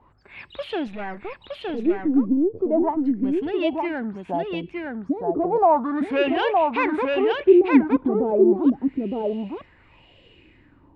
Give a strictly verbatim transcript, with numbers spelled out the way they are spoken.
Bu sözlerde, bu sözlerde çileden çıkmasına yetiyormuş zaten. Yetiyormuş zaten. Kimin olduğunu söylüyor, hem söylüyor, hem de akrabayım deyip